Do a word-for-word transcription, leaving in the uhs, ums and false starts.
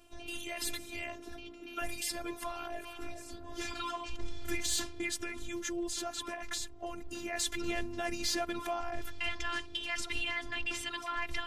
E S P N ninety-seven point five. This is The Usual Suspects on E S P N ninety-seven point five and on E S P N ninety-seven point five dot